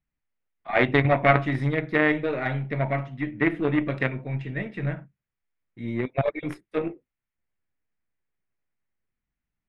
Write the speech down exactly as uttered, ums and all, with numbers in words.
Aí tem uma partezinha que é ainda, ainda tem uma parte de, de Floripa que é no continente, né? E eu moro em São...